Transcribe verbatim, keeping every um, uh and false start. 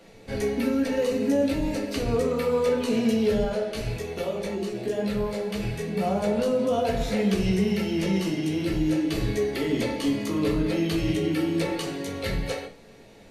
ভালোবাসিলি